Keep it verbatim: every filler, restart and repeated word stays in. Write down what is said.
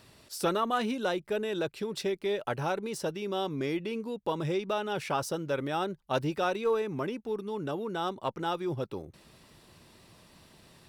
સનામાહી લાઇકને લખ્યું છે કે અઢારમી સદીમાં મેઈડિંગુ પમહેઇબાના શાસન દરમિયાન અધિકારીઓએ મણિપુરનું નવું નામ અપનાવ્યું હતું.